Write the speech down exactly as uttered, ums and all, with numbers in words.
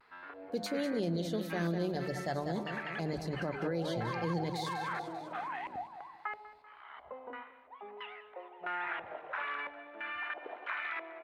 Between the initial founding of the settlement and its incorporation is an extreme